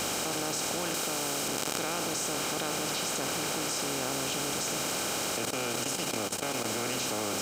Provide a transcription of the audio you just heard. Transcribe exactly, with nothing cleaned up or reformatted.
насколько градусов в разных частях Якутии она уже выросла. Это действительно странно говорить, что